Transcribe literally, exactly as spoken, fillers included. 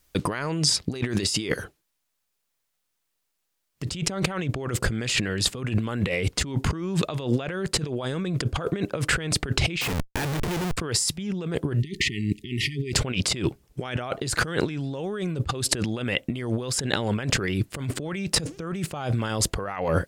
the grounds later this year. The Teton County Board of Commissioners voted Monday to approve of a letter to the Wyoming Department of Transportation advocating for a speed limit reduction on Highway twenty-two. Y DOT is currently lowering the posted limit near Wilson Elementary from forty to thirty-five miles per hour